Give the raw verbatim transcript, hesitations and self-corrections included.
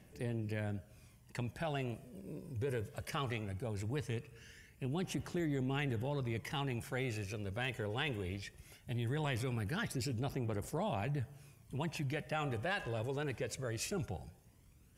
and uh, compelling bit of accounting that goes with it. And once you clear your mind of all of the accounting phrases in the banker language, and you realize, oh my gosh, this is nothing but a fraud, once you get down to that level, then it gets very simple.